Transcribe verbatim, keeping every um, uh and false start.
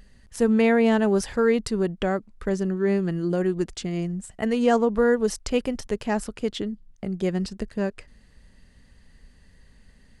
So Mariana was hurried to a dark prison room and loaded with chains, and the yellow bird was taken to the castle kitchen and given to the cook.